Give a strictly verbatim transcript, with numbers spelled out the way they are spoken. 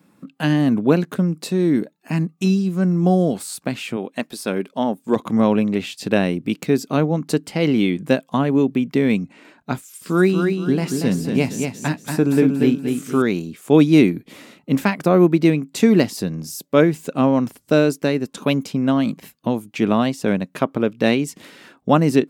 and welcome to an even more special episode of Rock and Roll English today, because I want to tell you that I will be doing a free, free lesson, lesson. Yes, yes, absolutely, absolutely free for you. In fact, I will be doing two lessons. Both are on Thursday the twenty-ninth of July, so in a couple of days. One is at